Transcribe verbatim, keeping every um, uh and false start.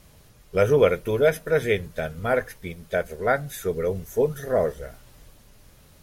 Les obertures presenten marcs pintats blancs sobre un fons rosa.